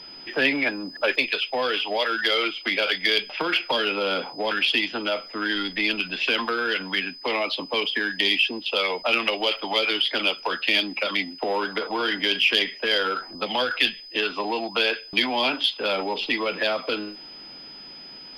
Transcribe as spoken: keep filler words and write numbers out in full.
thing. And I think as far as water goes, we had a good first part of the water season up through the end of December, and we did put on some post irrigation. So I don't know what the weather's going to portend coming forward, but we're in good shape there. The market is a little bit nuanced. Uh, we'll see what happens